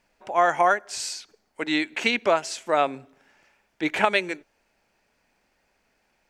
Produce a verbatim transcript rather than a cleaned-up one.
our hearts? Would you keep us from becoming